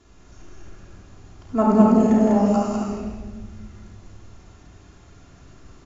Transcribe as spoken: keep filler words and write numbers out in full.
Магнитная рыбалка.